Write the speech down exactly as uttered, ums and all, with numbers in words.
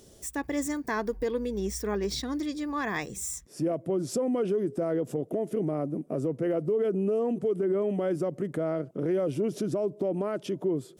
está apresentado pelo ministro Alexandre de Moraes. Se a posição majoritária for confirmada, as operadoras não poderão mais aplicar reajustes automáticos